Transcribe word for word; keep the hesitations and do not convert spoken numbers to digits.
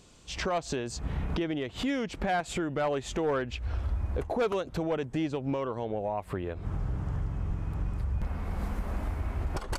trusses, giving you huge pass-through belly storage, equivalent to what a diesel motorhome will offer you.